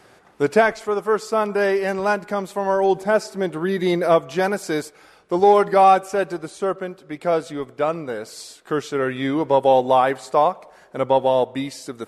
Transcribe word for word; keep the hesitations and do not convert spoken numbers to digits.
The text for the first Sunday in Lent comes from our Old Testament reading of Genesis. The Lord God said to the serpent, "Because you have done this, cursed are you above all livestock and above all beasts of the